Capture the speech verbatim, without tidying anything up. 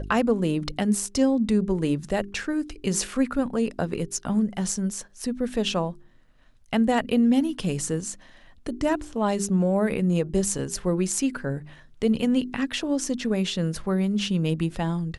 I believed and still do believe that truth is frequently of its own essence superficial, and that in many cases the depth lies more in the abysses where we seek her than in the actual situations wherein she may be found.